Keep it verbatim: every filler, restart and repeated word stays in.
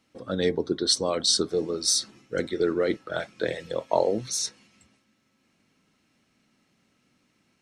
Unable to dislodge Sevilla's regular right back Daniel Alves.